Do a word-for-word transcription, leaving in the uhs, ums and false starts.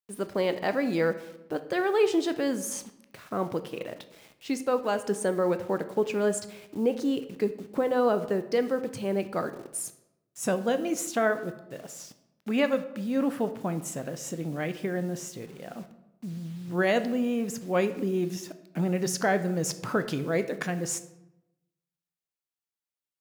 the plant every year, but their relationship is complicated. She spoke last December with horticulturalist Nikki Gueno of the Denver Botanic Gardens. So let me start with this. We have a beautiful poinsettia sitting right here in the studio. Red leaves, white leaves. I'm going to describe them as perky, right? They're kind of